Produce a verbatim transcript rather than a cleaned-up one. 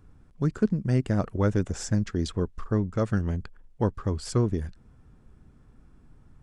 We couldn't make out whether the sentries were pro-government or pro-Soviet.